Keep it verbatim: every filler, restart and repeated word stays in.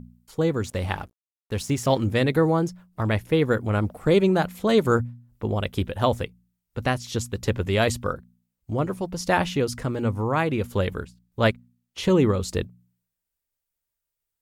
flavors they have. Their sea salt and vinegar ones are my favorite when I'm craving that flavor but want to keep it healthy. But that's just the tip of the iceberg. Wonderful pistachios come in a variety of flavors, like chili roasted,